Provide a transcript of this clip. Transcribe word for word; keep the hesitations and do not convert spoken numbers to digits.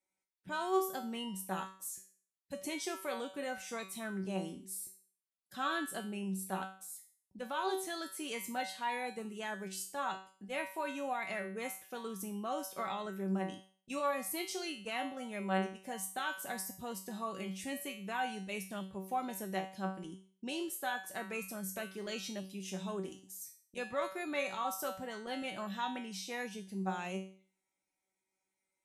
Pros of meme stocks. Potential for lucrative short-term gains. Cons of meme stocks. The volatility is much higher than the average stock, therefore you are at risk for losing most or all of your money. You are essentially gambling your money because stocks are supposed to hold intrinsic value based on performance of that company. Meme stocks are based on speculation of future holdings. Your broker may also put a limit on how many shares you can buy.